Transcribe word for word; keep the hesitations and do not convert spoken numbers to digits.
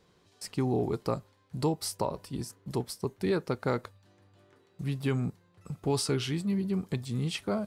скиллов. Это допстат. Есть допстаты, это как видим посох жизни, видим единичка